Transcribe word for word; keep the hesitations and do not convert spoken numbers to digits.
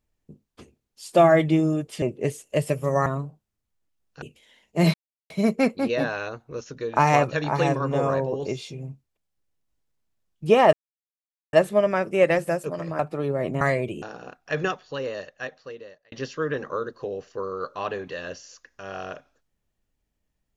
Stardew to it's it's a variety. Yeah, that's a good I swap. have Have you I played have Marvel no Rivals? issue. Yeah, that's one of my yeah, that's that's one of Okay. my three right now. Variety. Uh, I've not played it. I played it. I just wrote an article for Autodesk. Uh,